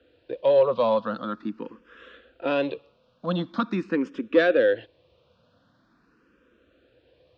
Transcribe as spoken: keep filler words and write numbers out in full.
They all revolve around other people. And when you put these things together,